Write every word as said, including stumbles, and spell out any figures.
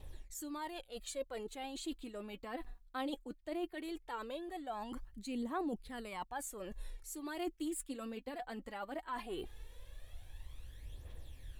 सुमारे एकशे पंच्याऐंशी किलोमीटर आणि उत्तरेकडील तामेंगलाँग जिल्हा मुख्यालयापासून सुमारे तीस किलोमीटर अंतरावर आहे.